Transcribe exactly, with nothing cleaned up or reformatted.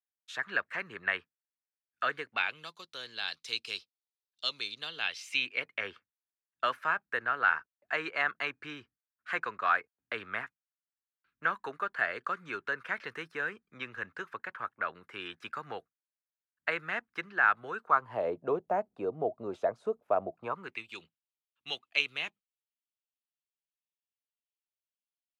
sáng lập khái niệm này. Ở Nhật Bản nó có tên là Teikei, ở Mỹ nó là xê ét a, ở Pháp tên nó là a em a pê hay còn gọi a em e xê. Nó cũng có thể có nhiều tên khác trên thế giới, nhưng hình thức và cách hoạt động thì chỉ có một. a em e xê chính là mối quan hệ đối tác giữa một người sản xuất và một nhóm người tiêu dùng. Một a em e xê